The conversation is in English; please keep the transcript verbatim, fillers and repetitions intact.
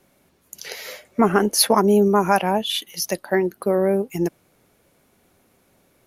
Mahant Swami Maharaj is the current Guru in the